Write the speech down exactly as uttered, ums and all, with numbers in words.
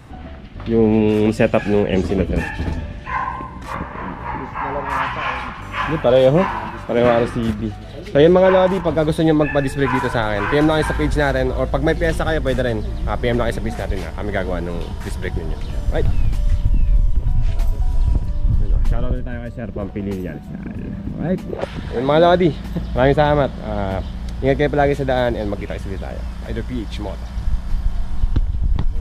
yung setup ng M C na to. Hindi, pareho. Pareho R C B. So yung mga lodi, pagka gusto nyo magpa-display dito sa akin, P M na kayo sa page natin, or pag may pyesa kayo, pwede rin. Uh, P M na kayo sa page natin na kami gagawa ng display ninyo. Right? Shoutout ulit tayo kay Sir Pampililian. Right? Yung mga lodi, maraming salamat. Uh, ingat kayo palagi sa daan and magkita-kita tayo. Either P H Moto.